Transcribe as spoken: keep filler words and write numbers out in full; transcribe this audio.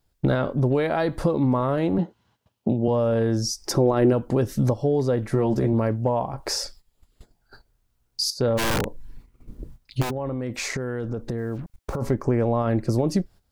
Now, the way I put mine was to line up with the holes I drilled in my box. So you want to make sure that they're perfectly aligned, because once you